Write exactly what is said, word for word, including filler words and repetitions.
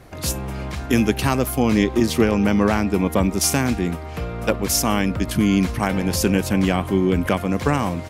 in the California-Israel Memorandum of Understanding that was signed between Prime Minister Netanyahu and Governor Brown.